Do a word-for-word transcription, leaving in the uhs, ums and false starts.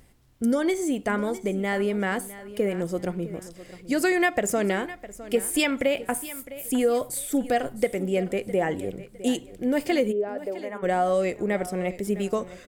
No necesitamos de nadie más que de nosotros mismos. Yo soy una persona que siempre ha sido súper dependiente de alguien. Y no es que les diga de un enamorado de una persona en específico,